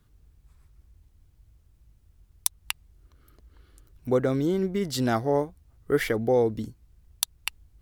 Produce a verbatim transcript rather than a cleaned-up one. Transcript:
Bɔdɔmnyin bi gyina hɔ rehwɛ ball bi.